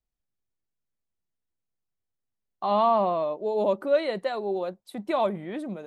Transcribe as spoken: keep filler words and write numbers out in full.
哦，我我哥也带过我去钓鱼什么的。